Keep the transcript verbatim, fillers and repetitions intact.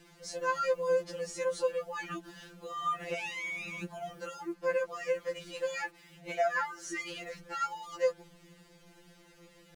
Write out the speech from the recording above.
Se dai puoi utilizar sobre el vuelo con, eh, con un dron para poder verificar el avance y el estado de